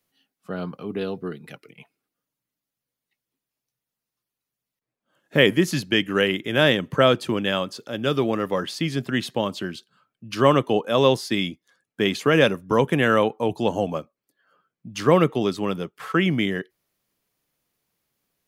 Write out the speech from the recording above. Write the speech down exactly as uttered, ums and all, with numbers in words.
from Odell Brewing Company. Hey, this is Big Ray, and I am proud to announce another one of our Season three sponsors, Dronicle L L C, based right out of Broken Arrow, Oklahoma. Dronicle is one of the premier